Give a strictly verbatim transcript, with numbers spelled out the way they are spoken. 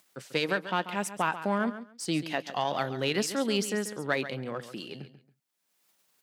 your favorite podcast platform so you catch all our latest releases right in your feed.